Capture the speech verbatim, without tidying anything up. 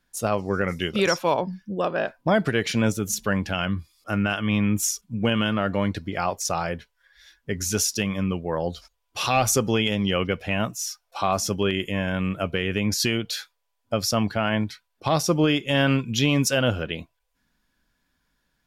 That's how we're going to do this. Beautiful. Love it. My prediction is it's springtime, and that means women are going to be outside existing in the world, possibly in yoga pants, possibly in a bathing suit of some kind, possibly in jeans and a hoodie.